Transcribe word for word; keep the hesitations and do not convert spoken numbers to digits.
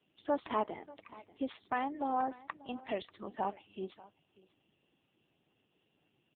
so saddened. His friend was in pursuit of his